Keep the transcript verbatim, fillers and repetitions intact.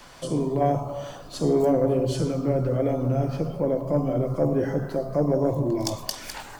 رسول الله صلى الله عليه وسلم بعد على منافق ولا قام على قبره حتى قبضه الله.